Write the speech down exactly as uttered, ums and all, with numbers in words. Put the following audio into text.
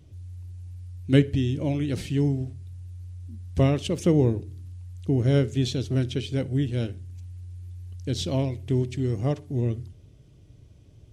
maybe only a few parts of the world who have this advantage that we have. It's all due to your hard work